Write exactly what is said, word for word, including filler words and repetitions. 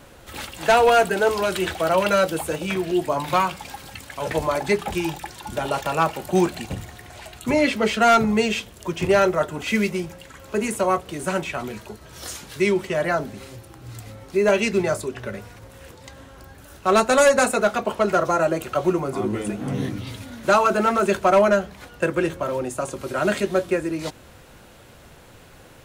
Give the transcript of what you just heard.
دا وه د نن ورځې خپرونه د صحیح اوبو بمبا او په ماجد کې د الله تعالی په کور کې میش مشران میش کوچنیان راټول شوي دي په دې ثواب کې ځان شامل کو دی هوښیاریان دي دې د هغې دنیا سوچ کړی الله تعالی دا صدقه په خپل دربار علی کې قبول او منظور وګرځوي دا وه د نن ورځې خپرونه تر بلې خپرونې ستاسو په درانه خدمت کې حاضرېږم